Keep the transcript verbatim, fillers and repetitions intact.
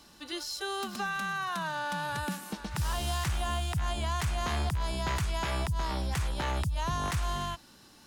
de chuva. Ai, ai, ai, ai, ai, ai, ai, ai, ai, ai, ai, ai.